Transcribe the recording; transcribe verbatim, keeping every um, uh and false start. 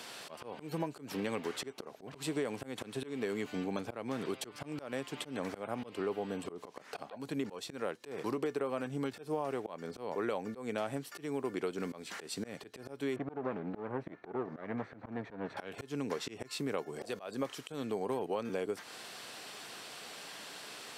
와서 평소만큼 중량을 못 치겠더라고. 혹시 그 영상의 전체적인 내용이 궁금한 사람은 우측 상단에 추천 영상을 한번 둘러보면 좋을 것 같아. 아무튼 이 머신을 할 때 무릎에 들어가는 힘을 최소화하려고 하면서 원래 엉덩이나 햄스트링으로 밀어주는 방식 대신에 대퇴사두의 힙으로만 운동을 할 수 있도록 마이너머신 컨넥션을 잘 해주는 것이 핵심이라고 해. 이제 마지막 추천 운동으로 원 레그